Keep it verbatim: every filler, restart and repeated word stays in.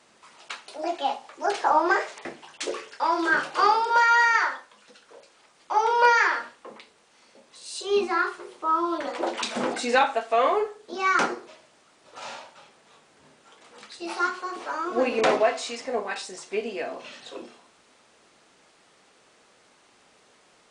Look at, look, Oma. Oma, Oma. Oma. She's off the phone. She's off the phone? Yeah. She's off the phone. Well, you know what? She's going to watch this video.